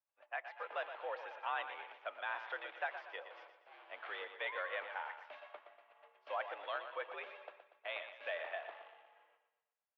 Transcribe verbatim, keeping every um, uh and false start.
The expert-led courses I need to master new tech skills and create bigger impacts, so I can learn quickly and stay ahead.